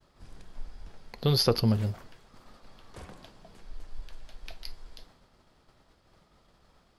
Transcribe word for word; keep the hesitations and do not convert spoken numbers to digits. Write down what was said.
¿Dónde estás tú, Mariano?